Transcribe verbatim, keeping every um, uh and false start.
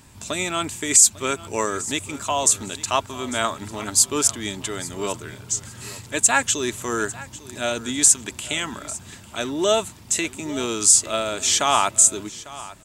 playing on Facebook or making calls from the top of a mountain when I'm supposed to be enjoying the wilderness. It's actually for uh, the use of the camera. I love taking those uh, shots that we